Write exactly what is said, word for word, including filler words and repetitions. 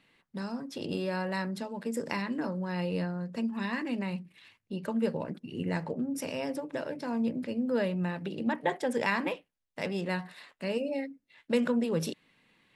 Đó, chị ờ, làm cho một cái dự án ở ngoài ờ, Thanh Hóa này này, thì công việc của bọn chị là cũng sẽ giúp đỡ cho những cái người mà bị mất đất cho dự án ấy, tại vì là cái bên công ty của chị